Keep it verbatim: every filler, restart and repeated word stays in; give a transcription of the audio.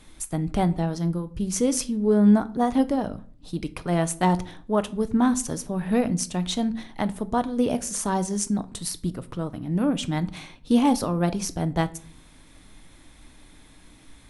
Then ten thousand gold pieces, he will not let her go. He declares that, what with masters for her instruction and for bodily exercises, not to speak of clothing and nourishment, he has already spent that